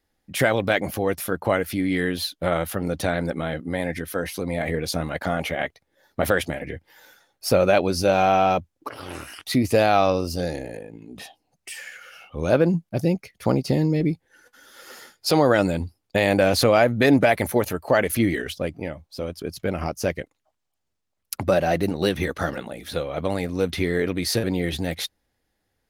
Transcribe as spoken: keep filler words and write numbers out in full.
traveled back and forth for quite a few years uh, from the time that my manager first flew me out here to sign my contract, my first manager. So that was uh, two thousand eleven, I think, twenty ten, maybe somewhere around then. And uh, so I've been back and forth for quite a few years, like, you know, so it's, it's been a hot second, but I didn't live here permanently. So I've only lived here. It'll be seven years next